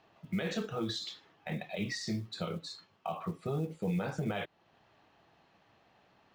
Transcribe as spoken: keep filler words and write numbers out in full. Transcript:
Metapost and asymptotes are preferred for mathematics